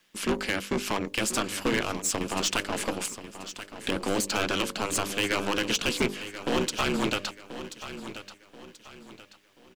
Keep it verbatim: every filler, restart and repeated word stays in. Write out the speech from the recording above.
Flughäfen von gestern früh an zum Warnstreik aufgerufen. Der Großteil der Lufthansa-Flieger wurde gestrichen und hundert